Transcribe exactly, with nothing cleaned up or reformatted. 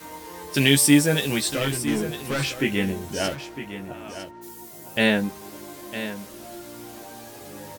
It's a new season, and we start a season and fresh beginnings. Yeah. Fresh beginnings. Yeah. And and